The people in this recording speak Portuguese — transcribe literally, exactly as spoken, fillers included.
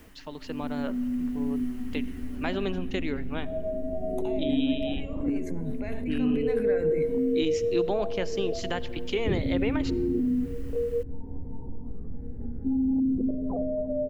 Você falou que você mora no ter... mais ou menos no interior, não é? E... no interior mesmo, perto de Campina Grande. E, e o bom aqui, assim, de cidade pequena, é bem mais...